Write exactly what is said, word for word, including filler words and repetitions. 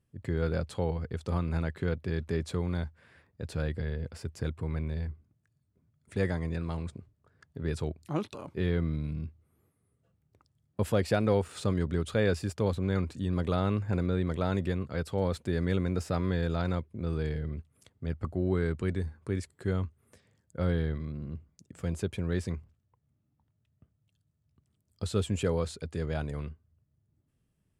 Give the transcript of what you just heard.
kører. Jeg tror efterhånden, han har kørt uh, Daytona. Jeg tør ikke uh, at sætte tal på, men uh, flere gange end Jan Magnussen, vil jeg tro. Hold da. Øhm, og Frederik Schandorf, som jo blev treer sidste år, som nævnt, i en McLaren. Han er med i McLaren igen, og jeg tror også, det er mere eller mindre samme uh, line-up med, uh, med et par gode uh, britte, britiske kører uh, for Inception Racing. Og så synes jeg jo også, at det er værd at nævne